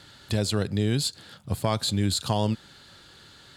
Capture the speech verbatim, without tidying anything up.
Deseret News, a Fox News column.